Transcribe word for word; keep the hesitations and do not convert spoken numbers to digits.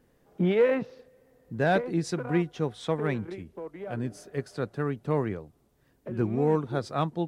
That is a breach of sovereignty, and it's extraterritorial. The world has ample